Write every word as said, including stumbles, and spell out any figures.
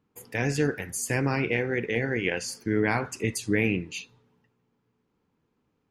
with desert and semi-arid areas throughout its range.